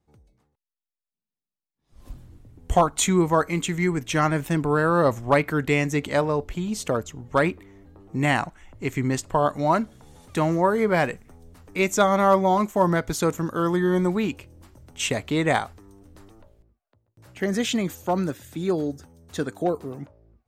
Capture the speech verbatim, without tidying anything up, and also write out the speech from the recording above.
Part two of our interview with Jonathan Barrera of Riker Danzig L L P starts right now. If you missed part one, don't worry about it. It's on our long-form episode from earlier in the week. Check it out. Transitioning from the field to the courtroom,